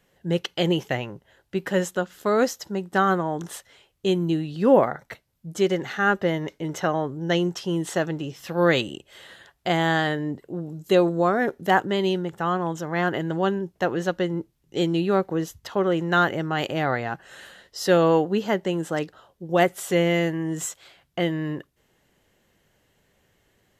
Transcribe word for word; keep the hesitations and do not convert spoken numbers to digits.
McAnything, because the first McDonald's in New York didn't happen until nineteen seventy-three. And there weren't that many McDonald's around. And the one that was up in, in New York was totally not in my area. So we had things like Wetsons and